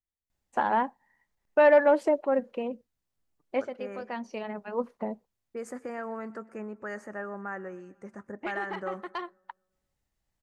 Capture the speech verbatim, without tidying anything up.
¿sabes? Pero no sé por qué ese tipo de Porque canciones me gustan. piensas que en algún momento Kenny puede hacer algo malo y te estás preparando.